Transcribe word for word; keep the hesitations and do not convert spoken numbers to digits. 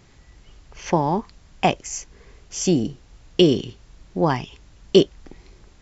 four X C A Y eight